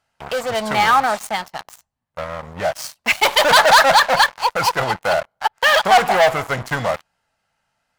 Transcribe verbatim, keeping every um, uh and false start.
Is it a noun or a sentence? Um, yes. Let's go with that. Don't let the author think too much.